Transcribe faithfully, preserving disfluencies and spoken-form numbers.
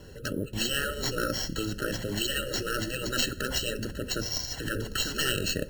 Wielu z nas, drodzy Państwo, wielu z nas, wielu naszych pacjentów podczas skazów przyznaje się,